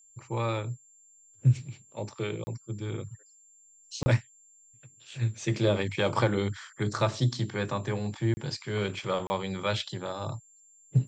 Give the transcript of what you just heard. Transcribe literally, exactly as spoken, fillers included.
Une fois, heu, entre entre deux ouais, c'est clair et puis après le le trafic qui peut être interrompu parce que tu vas avoir une vache qui va